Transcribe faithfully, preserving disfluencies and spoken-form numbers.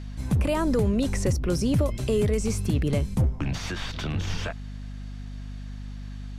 creando un mix esplosivo e irresistibile.